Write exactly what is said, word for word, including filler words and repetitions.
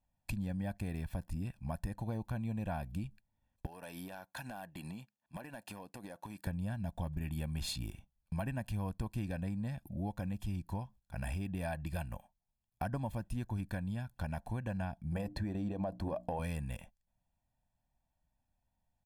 kinyia mĩaka ĩrĩa ĩbatiĩ matekũgayũkanio nĩ rangi, ũraiya kana ndini, marĩ na kĩhoto gĩa kũhikania na kwambĩrĩria mĩciĩ, marĩ na kĩhoto kĩiganaine guoka nĩ kĩhiko kana hĩndĩ ya ndigano. Andũ mabatiĩ kũhikania kana kwendana metuĩrĩire matua o ene.